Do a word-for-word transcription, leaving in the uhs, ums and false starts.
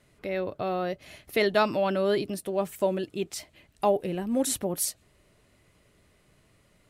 og fælde dom over noget i den store Formel et og eller motorsports